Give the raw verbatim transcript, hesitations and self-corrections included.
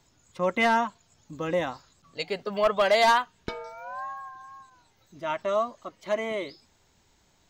छोटे आ बड़े आ। लेकिन तुम और बड़े आ। जाटो अक्षरे